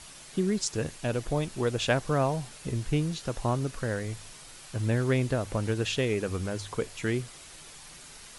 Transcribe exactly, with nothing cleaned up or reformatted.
He reached it at a point where the chaparral impinged upon the prairie, and there reined up under the shade of a mezquit tree.